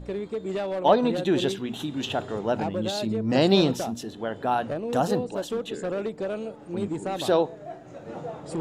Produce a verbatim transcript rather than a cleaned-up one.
All you need to do is just read Hebrews chapter eleven, and you see many instances where God doesn't bless materially. So